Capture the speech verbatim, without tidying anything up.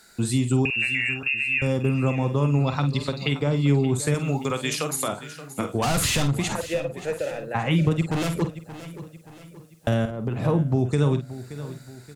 زيزو بن رمضان وحمدي فتحي جاي وسام وجراديشار ف وقفشه، مفيش حد يعرف يسيطر على اللعيبه دي كلها بالحب وكده.